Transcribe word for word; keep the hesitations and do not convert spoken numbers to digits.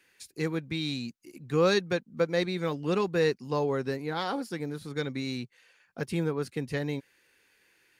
it would be good, but but maybe even a little bit lower than, you know, I was thinking this was going to be a team that was contending